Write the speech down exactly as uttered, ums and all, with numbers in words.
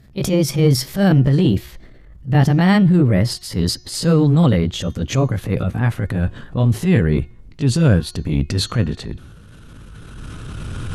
It is his firm belief that a man who rests his sole knowledge of the geography of Africa on theory deserves to be discredited.